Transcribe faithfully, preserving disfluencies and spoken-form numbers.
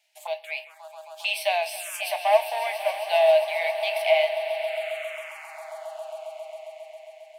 foot three. He's a he's a power forward from the New York Knicks, and